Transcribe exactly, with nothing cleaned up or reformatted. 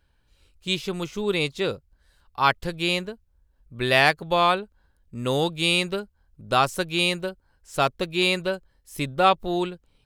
किश मश्हूरें च अट्ठ गेंद, ब्लैकबॉल, नौ गेंद, दस गेंद, सत्त गेंद, सिद्धा पूल